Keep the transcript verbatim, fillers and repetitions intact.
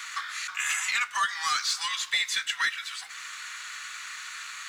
In a parking lot, slow speed situations, there's a